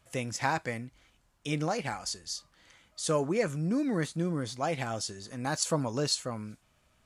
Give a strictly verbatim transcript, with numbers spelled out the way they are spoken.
things happen in lighthouses. So we have numerous, numerous lighthouses, and that's from a list from